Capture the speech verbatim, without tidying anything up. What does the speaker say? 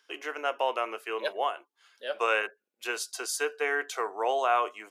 driven that ball down the field yep. and won. Yep. But just to sit there, to roll out, you've